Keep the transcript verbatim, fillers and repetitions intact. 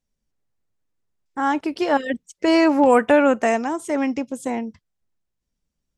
हाँ, क्योंकि अर्थ पे वाटर होता है ना, सेवेंटी परसेंट।